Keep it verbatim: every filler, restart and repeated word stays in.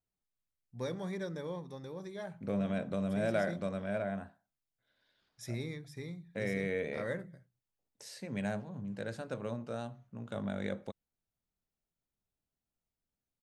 Podemos ir donde vos, donde vos digas, Donde me, ¿no? donde me Sí, dé sí, la, sí. donde me dé la gana. Sí, sí, sí, sí. A Eh, ver. sí, mira, bueno, interesante pregunta. Nunca me había